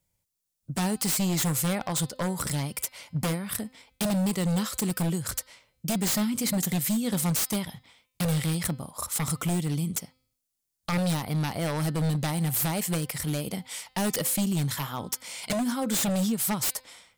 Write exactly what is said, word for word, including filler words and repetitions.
Buiten zie je zo ver als het oog reikt bergen in een middernachtelijke lucht die bezaaid is met rivieren van sterren en een regenboog van gekleurde linten. Anja en Maël hebben me bijna vijf weken geleden uit Aphelion gehaald en nu houden ze me hier vast,